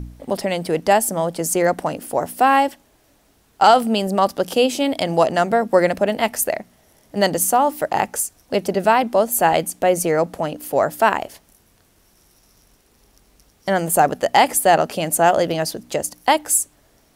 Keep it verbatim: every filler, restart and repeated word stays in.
will turn into a decimal, which is zero point four five. Of means multiplication, and what number? We're going to put an x there. And then to solve for x, we have to divide both sides by zero point four five. And on the side with the x, that'll cancel out, leaving us with just x.